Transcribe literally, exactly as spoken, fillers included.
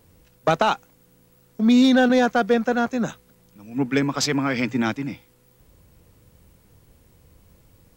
Bata, humihina na yata benta natin ah. Namumroblema kasi mga ahente natin eh.